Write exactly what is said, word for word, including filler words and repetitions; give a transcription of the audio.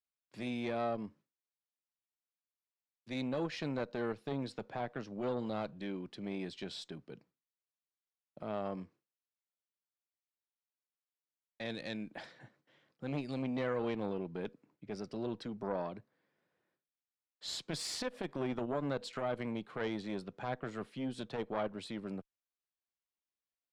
the um, the notion that there are things the Packers will not do, to me, is just stupid. Um, and and let me let me narrow in a little bit, because it's a little too broad. Specifically, the one that's driving me crazy is the Packers refuse to take wide receivers in the